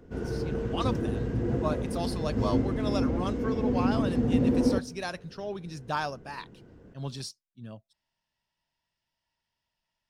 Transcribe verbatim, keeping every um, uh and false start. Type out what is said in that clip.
it's, you know, one of them, but it's also like, well, we're going to let it run for a little while. And, and if it starts to get out of control, we can just dial it back and we'll just, you know,